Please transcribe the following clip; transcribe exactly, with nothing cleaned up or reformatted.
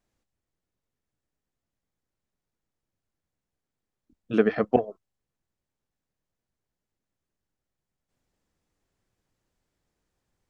اللي بيحبهم.